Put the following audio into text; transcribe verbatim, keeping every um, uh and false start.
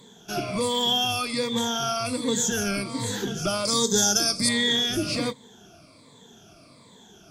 وای من حسین برادر پیش